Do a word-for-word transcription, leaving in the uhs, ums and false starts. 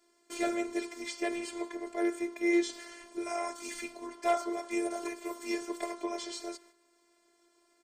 especialmente el cristianismo, que me parece que es la dificultad o la piedra de tropiezo para todas estas